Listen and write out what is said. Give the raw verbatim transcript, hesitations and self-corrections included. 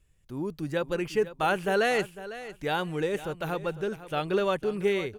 तू तुझ्या परीक्षेत पास झालायस, त्यामुळे स्वतःबद्दल चांगलं वाटून घे.